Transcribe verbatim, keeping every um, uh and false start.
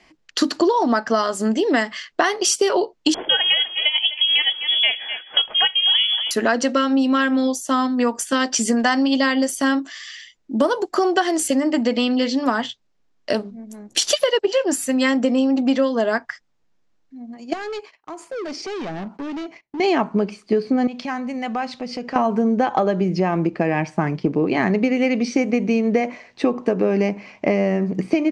Tutkulu olmak lazım, değil mi? Ben işte o iş türlü acaba mimar mı olsam yoksa çizimden mi ilerlesem? Bana bu konuda hani senin de deneyimlerin var. E, Hı hı. Fikir verebilir misin? Yani deneyimli biri olarak. Hı hı. Yani aslında şey ya böyle ne yapmak istiyorsun? Hani kendinle baş başa kaldığında alabileceğin bir karar sanki bu. Yani birileri bir şey dediğinde çok da böyle e, seni